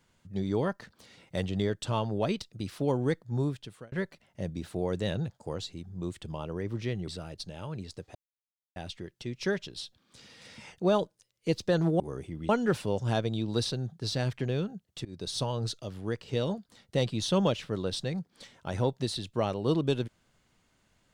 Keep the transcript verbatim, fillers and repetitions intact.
New York. Engineer Tom White, before Rick moved to Frederick, and before then, of course, he moved to Monterey, Virginia, resides now, and he's the pastor at two churches. Well, it's been wonderful having you listen this afternoon to the Songs of Rick Hill. Thank you so much for listening. I hope this has brought a little bit of